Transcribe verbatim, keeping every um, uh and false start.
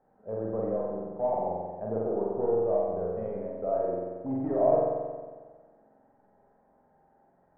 everybody else is the problem, and therefore we're closed off to their pain and anxiety. We fear our